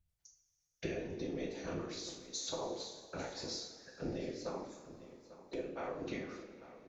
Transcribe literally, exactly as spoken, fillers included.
Then they made hammers, saws, axes, and nails of their iron gear.